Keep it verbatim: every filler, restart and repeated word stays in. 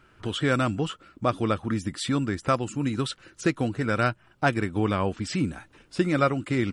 Posean ambos bajo la jurisdicción de Estados Unidos, se congelará, agregó la oficina. Señalaron que el